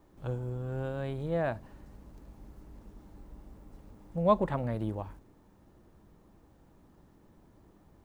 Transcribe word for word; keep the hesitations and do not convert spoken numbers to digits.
เออเฮียมึงว่ากูทำไงดีวะ